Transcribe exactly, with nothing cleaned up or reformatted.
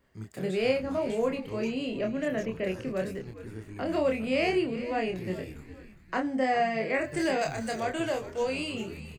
அது வேகமா ஓடி போய் யமுனா நதிக்கரைக்கு வருது. அங்க ஒரு ஏரி உருவாயிருந்தது. அந்த இடத்துல அந்த மடுல போய்